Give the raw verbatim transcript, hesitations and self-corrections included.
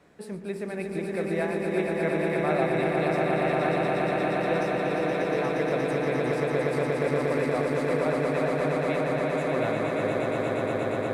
Simply से मैंने click कर दिया है। क्लिक करने के बाद आप देखिए ऐसा यहाँ पे पड़ेगा। उसके बाद